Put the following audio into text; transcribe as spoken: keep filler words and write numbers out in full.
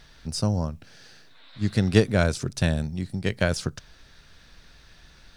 and so on. You can get guys for ten. You can get guys for